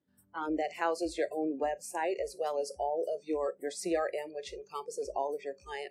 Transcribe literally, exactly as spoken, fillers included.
um, that houses your own website as well as all of your, your C R M, which encompasses all of your client